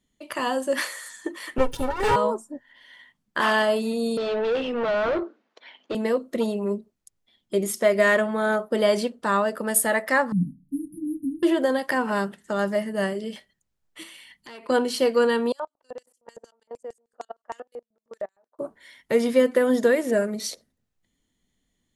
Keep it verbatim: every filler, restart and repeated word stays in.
casa, no quintal. Nossa, Aí, e minha irmã, e meu primo, eles pegaram uma colher de pau e começaram a cavar, ajudando a cavar, pra falar a verdade. Aí, quando chegou na minha altura, assim, mais ou menos, eles me colocaram dentro do buraco. Eu devia ter uns dois anos.